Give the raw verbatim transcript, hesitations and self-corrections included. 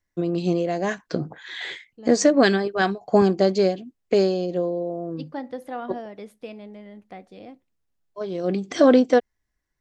también me genera gasto. Entonces, Claro. bueno, ahí vamos con el taller, pero, ¿Y cuántos trabajadores tienen en el taller? oye, ahorita, ahorita.